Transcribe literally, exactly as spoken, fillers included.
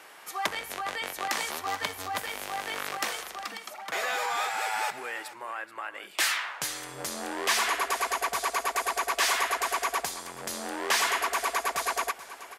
Where's my money?